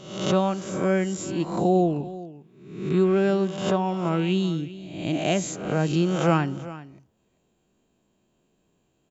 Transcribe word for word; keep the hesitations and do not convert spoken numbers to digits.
John Fernsie Cole, Burrell John Marie, and S. Rajendran.